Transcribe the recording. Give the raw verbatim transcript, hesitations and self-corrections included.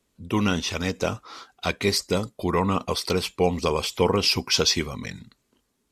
D'una enxaneta, aquesta corona els tres poms de les torres successivament.